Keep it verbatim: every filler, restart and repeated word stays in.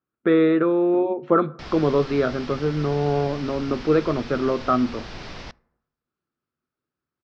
pero fueron como dos días, entonces no, no, no pude conocerlo tanto.